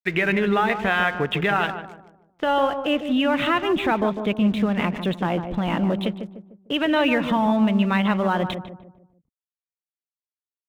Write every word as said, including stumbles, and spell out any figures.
To get a new life hack, what you got? So, if you're having trouble sticking to an exercise plan, which is, even though you're home and you might have a lot of t-